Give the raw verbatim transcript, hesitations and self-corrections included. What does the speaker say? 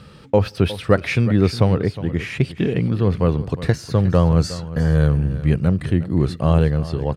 Obstruction, dieser Song hat echt eine Geschichte, irgendwie so. Das war so ein Protestsong damals, ähm, Vietnamkrieg, U S A, der ganze Rotz.